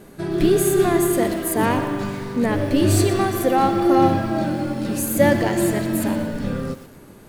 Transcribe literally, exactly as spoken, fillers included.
Pisma srdca napíšimo z roko i svega srca.